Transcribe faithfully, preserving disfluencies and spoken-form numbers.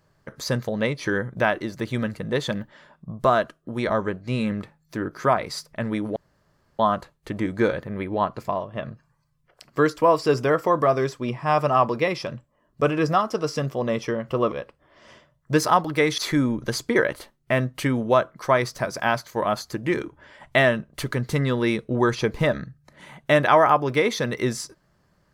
sinful nature that is the human condition, but we are redeemed through Christ, and we want to do good, and we want to follow him. Verse twelve says, "Therefore, brothers, we have an obligation, but it is not to the sinful nature to live it." This obligation to the Spirit and to what Christ has asked for us to do, and to continually worship him. And our obligation is